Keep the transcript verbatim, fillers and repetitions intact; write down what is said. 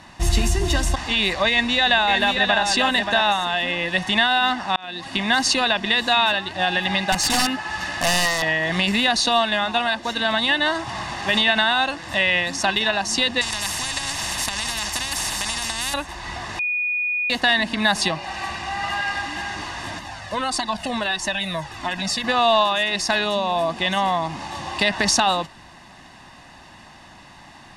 Y hoy en día la, la preparación está eh, destinada al gimnasio, a la pileta, a la, a la alimentación. Eh, mis días son levantarme a las cuatro de la mañana, venir a nadar, eh, salir a las siete, ir a la escuela, salir a las tres, venir a nadar y estar en el gimnasio. Uno se acostumbra a ese ritmo. Al principio es algo que, no, que es pesado.